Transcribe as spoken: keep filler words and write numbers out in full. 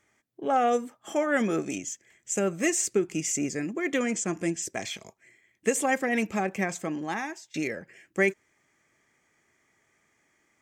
love horror movies. So this spooky season, we're doing something special. This Life Writing podcast from last year breaks